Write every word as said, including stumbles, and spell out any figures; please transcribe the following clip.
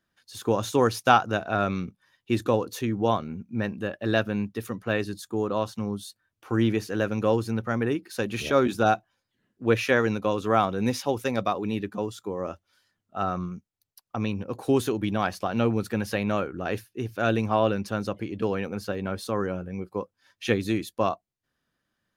to score. I saw a stat that um, his goal at two one meant that eleven different players had scored Arsenal's previous eleven goals in the Premier League. So it just yeah. shows that we're sharing the goals around. And this whole thing about we need a goal scorer, um, I mean, of course it will be nice. Like, no one's going to say no. Like, if, if Erling Haaland turns up at your door, you're not going to say, no, sorry, Erling, we've got Jesus. But